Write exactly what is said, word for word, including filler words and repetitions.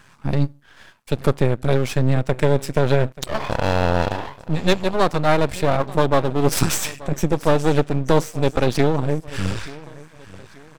hej, všetko tie prerušenia a také veci, takže ne, nebola to najlepšia voľba do budúcnosti, tak si to povedal, že ten dosť neprežil, hej.